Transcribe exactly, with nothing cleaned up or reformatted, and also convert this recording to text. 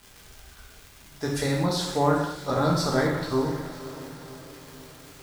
The famous fault runs right through